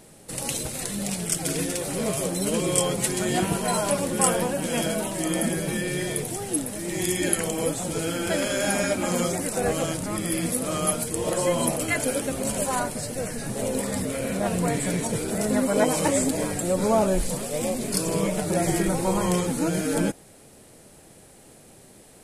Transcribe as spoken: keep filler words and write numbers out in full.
Я была